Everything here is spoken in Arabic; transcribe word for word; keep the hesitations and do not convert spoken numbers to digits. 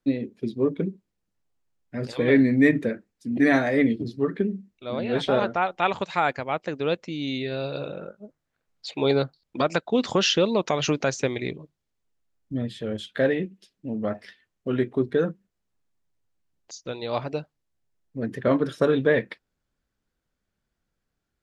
إيه، في سبوركل. عايز يا عم تفهمني ان انت تديني على عيني في سبوركل لو يا هي تعال باشا؟ تعال تعال خد حقك، هبعت لك دلوقتي آه، اسمه ايه ده، بعت لك كود، خش يلا وتعالى شوف انت عايز تعمل ايه بقى. ماشي يا باشا، كاريت وبعت لي. قول لي الكود كده. ثانية واحدة. وانت كمان بتختار الباك.